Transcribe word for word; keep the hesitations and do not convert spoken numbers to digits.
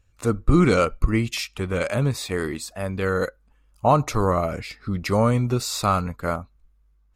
The Buddha preached to the emissaries and their entourage who joined the Sangha.